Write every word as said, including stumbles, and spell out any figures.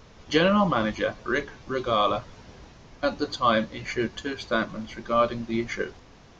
General Manager Rick Regala at the time issued two statements regarding the issue.